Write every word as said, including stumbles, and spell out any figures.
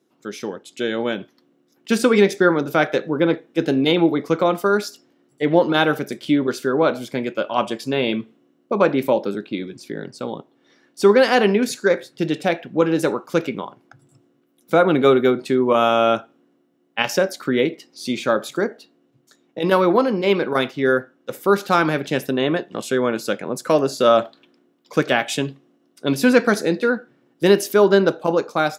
for short, J O N. Just so we can experiment with the fact that we're going to get the name of what we click on first. It won't matter if it's a cube or sphere or what, it's just going to get the object's name, but by default those are cube and sphere and so on. So we're going to add a new script to detect what it is that we're clicking on. So I'm going to go to go to uh, Assets, Create, C Sharp Script. And now we want to name it right here the first time I have a chance to name it. And I'll show you why in a second. Let's call this uh, Click Action. And as soon as I press Enter, then it's filled in the public class